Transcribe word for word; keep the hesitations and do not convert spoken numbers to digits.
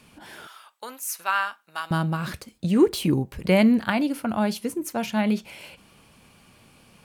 Und zwar Mama macht YouTube. Denn einige von euch wissen es wahrscheinlich,